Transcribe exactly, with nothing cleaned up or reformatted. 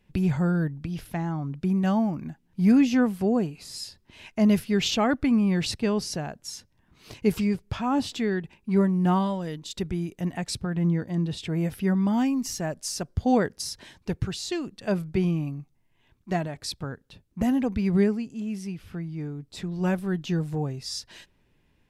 Be heard, be found, be known. Use your voice. And if you're sharpening your skill sets, if you've postured your knowledge to be an expert in your industry, if your mindset supports the pursuit of being that expert, then it'll be really easy for you to leverage your voice.